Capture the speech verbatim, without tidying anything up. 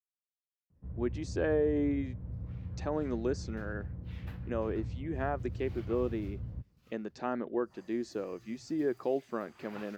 would you say telling the listener, you know, if you have the capability and the time at work to do so, if you see a cold front coming in